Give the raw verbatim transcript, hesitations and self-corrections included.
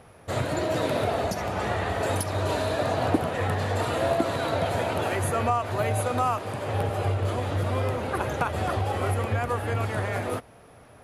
Lace them up, lace them up. Those will never fit on your hands.